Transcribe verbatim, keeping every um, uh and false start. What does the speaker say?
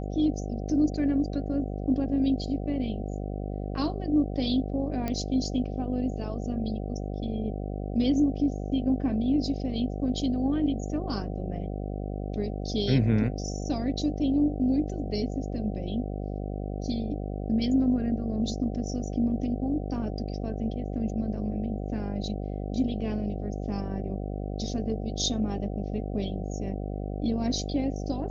que nos tornamos pessoas completamente diferentes. Ao mesmo tempo, eu acho que a gente tem que valorizar os amigos que, mesmo que sigam caminhos diferentes, continuam ali do seu lado, né? Porque, uhum. por sorte, eu tenho muitos desses também, que, mesmo morando longe, são pessoas que mantêm contato, que fazem questão de mandar uma mensagem, de ligar no aniversário, de fazer videochamada com frequência. E eu acho que é só